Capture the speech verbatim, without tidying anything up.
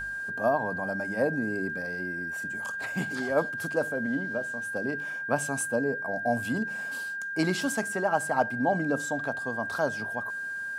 Je pars dans la Mayenne et ben, c'est dur. Et hop, toute la famille va s'installer va s'installer en, en ville. Et les choses s'accélèrent assez rapidement. En mille neuf cent quatre-vingt-treize, je crois